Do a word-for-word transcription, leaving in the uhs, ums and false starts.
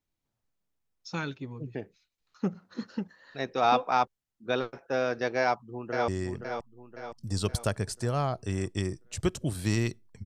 साल की मूवी। नहीं तो आप आप गलत जगह आप ढूंढ रहे हो, ढूंढ रहे हो, ढूंढ रहे हो। Des obstacles, et cetera. Et, et tu peux trouver